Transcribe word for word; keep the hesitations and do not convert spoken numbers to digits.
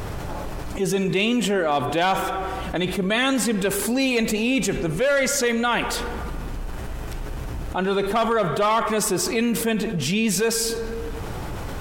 is in danger of death, and he commands him to flee into Egypt the very same night. Under the cover of darkness, this infant Jesus